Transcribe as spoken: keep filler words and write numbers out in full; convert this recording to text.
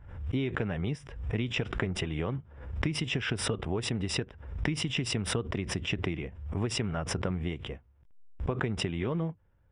и экономист Ричард Кантильон тысяча шестьсот восемьдесят — тысяча семьсот тридцать четыре в восемнадцатом веке. По Кантильону